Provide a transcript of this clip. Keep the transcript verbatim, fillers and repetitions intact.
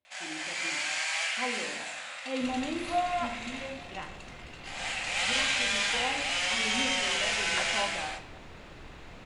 Allora, è il momento di dire grazie. Grazie di cuore alle mie colleghe di yoga